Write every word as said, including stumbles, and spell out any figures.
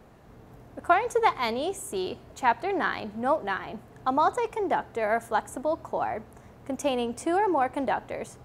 According to the N E C, Chapter nine, Note nine, a multi-conductor or flexible cord containing two or more conductors